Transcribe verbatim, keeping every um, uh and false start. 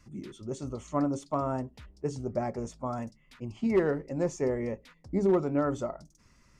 view. So this is the front of the spine, this is the back of the spine, and here in this area, these are where the nerves are.